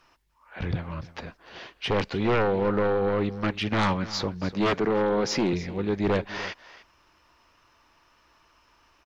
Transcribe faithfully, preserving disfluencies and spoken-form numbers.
rilevante. Certo, io lo immaginavo, insomma, dietro, sì, voglio dire,